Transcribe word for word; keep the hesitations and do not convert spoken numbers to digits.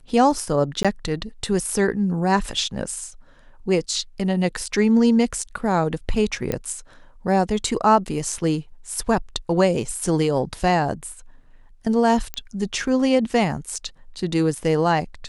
He also objected to a certain raffishness, which, in an extremely mixed crowd of patriots, rather too obviously swept away silly old fads, and left the truly advanced to do as they liked.